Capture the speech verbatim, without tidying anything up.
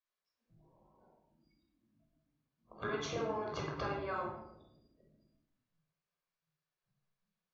включи мультик тайо.